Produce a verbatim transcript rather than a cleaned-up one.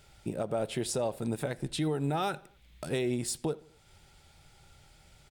about yourself and the fact that you are not a split